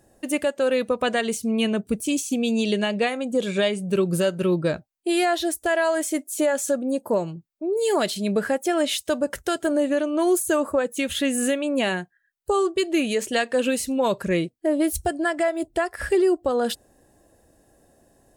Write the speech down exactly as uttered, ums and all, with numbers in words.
Люди, которые попадались мне на пути, семенили ногами, держась друг за друга. Я же старалась идти особняком. Не очень бы хотелось, чтобы кто-то навернулся, ухватившись за меня. Полбеды, если окажусь мокрой, ведь под ногами так хлюпало, что...